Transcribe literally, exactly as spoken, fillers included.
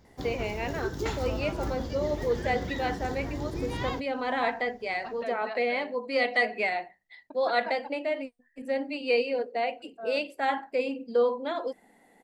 हैं, है ना। तो ये समझ लो बोलचाल की भाषा में कि वो सिस्टम भी हमारा अटक गया है, वो अटक जहाँ पे जाता है है। वो भी अटक गया है। वो अटकने का रीजन भी यही होता है कि हाँ। एक साथ कई लोग ना